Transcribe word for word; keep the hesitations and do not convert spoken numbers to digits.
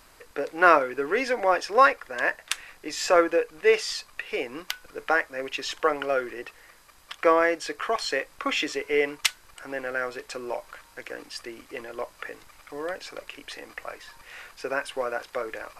But no, the reason why it's like that is so that this pin at the back there, which is sprung loaded, guides across it, pushes it in, and then allows it to lock against the inner lock pin. Alright, so that keeps it in place. So that's why that's bowed out